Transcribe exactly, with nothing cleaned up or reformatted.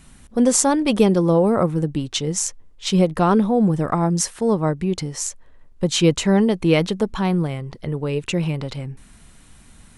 When the sun began to lower over the beaches, she had gone home with her arms full of arbutus, but she had turned at the edge of the pine land and waved her hand at him.